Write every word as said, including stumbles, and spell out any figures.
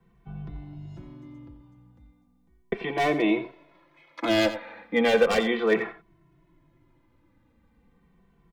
If you know me, uh, you know that I usually